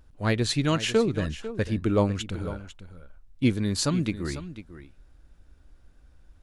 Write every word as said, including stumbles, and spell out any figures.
Why does he not show, then, that he belongs to her, even in some degree?